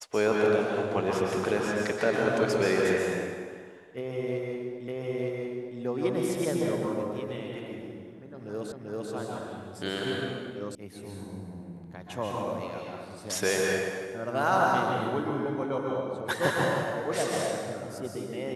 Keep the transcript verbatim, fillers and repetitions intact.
¿Has podido tener por eso, tú crees? ¿Qué tal fue tu experiencia? Eh, le, lo viene siendo porque tiene menos de dos, de dos años. Mm. Es un cachorro, digamos. O sea, sí. La verdad me, me vuelve un poco loco. Sobre todo, siete y media,